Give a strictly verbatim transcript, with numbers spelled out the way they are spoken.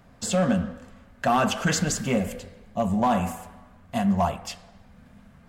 sermon, God's Christmas gift of life and light.